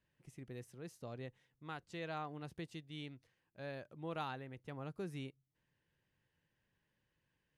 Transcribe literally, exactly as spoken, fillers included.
che si ripetessero le storie, ma c'era una specie di eh, morale, mettiamola così,